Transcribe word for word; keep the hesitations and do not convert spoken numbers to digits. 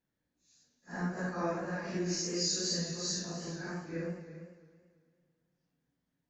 Tanta corda che lui stesso se ne fosse fatto un cappio.